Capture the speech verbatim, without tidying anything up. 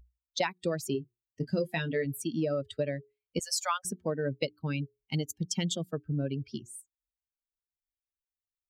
Jack Dorsey, the co-founder and C E O of Twitter, is a strong supporter of Bitcoin and its potential for promoting peace.